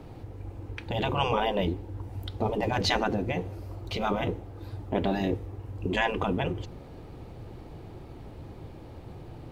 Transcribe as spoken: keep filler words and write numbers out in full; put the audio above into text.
তো এটা কোনো মানে নেই। তো আমি দেখাচ্ছি আপনাদেরকে কীভাবে এটারে জয়েন করবেন।